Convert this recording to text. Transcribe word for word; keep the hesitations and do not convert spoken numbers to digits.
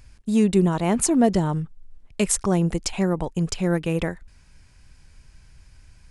"You do not answer, madame," exclaimed the terrible interrogator.